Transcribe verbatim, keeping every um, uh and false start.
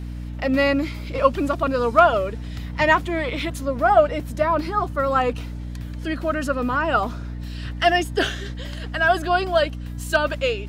and then it opens up onto the road. And after it hits the road, it's downhill for like three quarters of a mile. And I, st and I was going like sub eight.